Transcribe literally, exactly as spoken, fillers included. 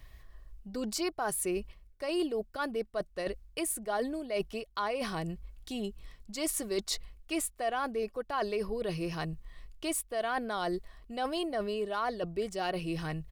ਦੂਜੇ ਪਾਸੇ ਕਈ ਲੋਕਾਂ ਦੇ ਪੱਤਰ ਇਸ ਗੱਲ ਨੂੰ ਲੈ ਕੇ ਆਏ ਹਨ ਕਿ ਜਿਸ ਵਿੱਚ ਕਿਸ ਤਰ੍ਹਾਂ ਦੇ ਘੁਟਾਲੇ ਹੋ ਰਹੇ ਹਨ, ਕਿਸ ਤਰ੍ਹਾਂ ਨਾਲ ਨਵੇਂ ਨਵੇਂ ਰਾਹ ਲੱਭੇ ਜਾ ਰਹੇ ਹਨ